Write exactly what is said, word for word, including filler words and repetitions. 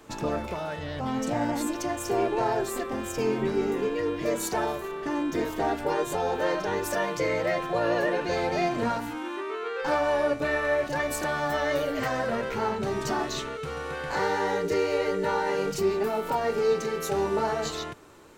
Pork by any test, any test it was the best he knew, he knew his stuff. And if that was all that Einstein did, it would have been enough. Albert Einstein had a common touch, and in nineteen oh five he did so much.